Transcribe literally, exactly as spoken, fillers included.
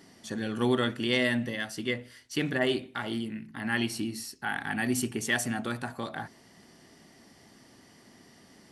o sea, el rubro del cliente, así que siempre hay, hay análisis, a- análisis que se hacen a todas estas cosas